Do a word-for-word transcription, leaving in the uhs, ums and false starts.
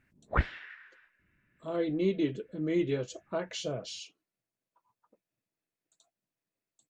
I needed immediate access.